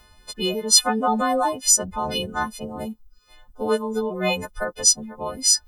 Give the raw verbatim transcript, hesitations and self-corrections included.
"Be it as friend all my life," said Pauline laughingly, but with a little ring of purpose in her voice.